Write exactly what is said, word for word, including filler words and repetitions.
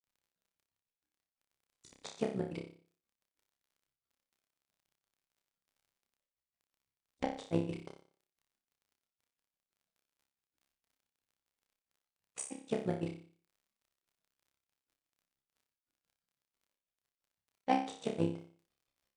Get laid. Get laid. Speculate. Speculate.